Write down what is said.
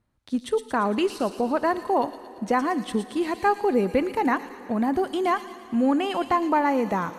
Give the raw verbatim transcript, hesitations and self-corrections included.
ᱠᱤᱪᱷᱩ ᱠᱟᱹᱣᱰᱤ ᱥᱚᱯᱚᱦᱚᱫᱟᱱ ᱠᱚ ᱡᱟᱦᱟᱸ ᱡᱷᱩᱸᱠᱤ ᱦᱟᱛᱟᱣ ᱠᱚ ᱨᱮᱵᱮᱱ ᱠᱟᱱᱟ ᱚᱱᱟ ᱫᱚ ᱤᱧᱟᱹᱜ ᱢᱚᱱᱮᱭ ᱚᱴᱟᱝ ᱵᱟᱲᱟᱭᱮᱫᱟ ᱾